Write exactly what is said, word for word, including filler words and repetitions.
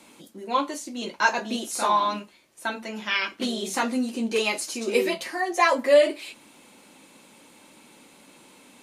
We want this to be an upbeat, upbeat song, song, something happy, something you can dance to. to. If it turns out good,